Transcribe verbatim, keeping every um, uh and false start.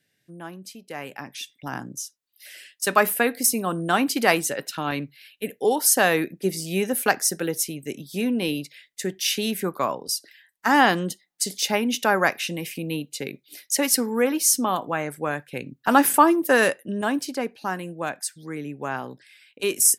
ninety-day action plans. So by focusing on ninety days at a time, it also gives you the flexibility that you need to achieve your goals and to change direction if you need to. So it's a really smart way of working. And I find that ninety-day planning works really well. It's